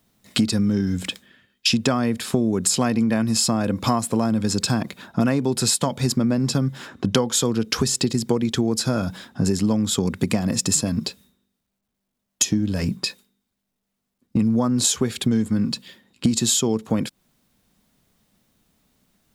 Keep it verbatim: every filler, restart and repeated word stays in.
Gita moved. She dived forward, sliding down his side and past the line of his attack. Unable to stop his momentum, the dog soldier twisted his body towards her as his longsword began its descent. Too late. In one swift movement, Gita's sword point